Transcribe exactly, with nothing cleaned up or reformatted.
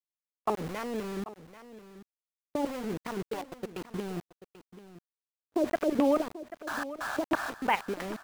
ก่อนหน้านี้ตัวเองทำตัวปกติดีใครจะไปรู้ล่ะใครจะไปรู้ล่ะแบบนั้น